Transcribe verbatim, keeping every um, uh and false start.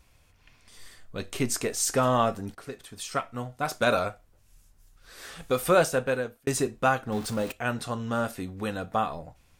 where kids get scarred and clipped with shrapnel. That's better. But first I better visit Bagnall to make Anton Murphy win a battle.